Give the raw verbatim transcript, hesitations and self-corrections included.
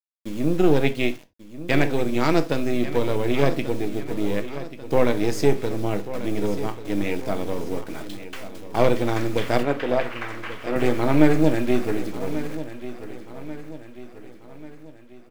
இன்று வரைக்கும் எனக்கு ஒரு ஞான தந்தையை போல வழிகாட்டி கொண்டிருக்கக்கூடிய தோழர் எஸ் ஏ பெருமாள் அப்படிங்கிறவர் தான் என்னை எழுத்தாளராக உருவாக்கினார். அவருக்கு நான் இந்த தருணத்தில் என்னுடைய மனம் நிறைந்த நன்றியை தெரிவித்துக்கிறேன்.